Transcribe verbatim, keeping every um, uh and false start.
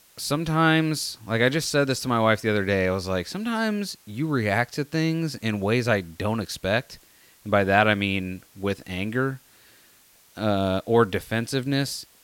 sometimes, like I just said this to my wife the other day, I was like, sometimes you react to things in ways I don't expect. And by that, I mean with anger uh, or defensiveness.